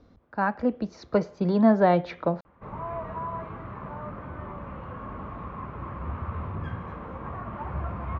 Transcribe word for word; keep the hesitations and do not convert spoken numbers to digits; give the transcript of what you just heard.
как лепить из пластилина зайчиков.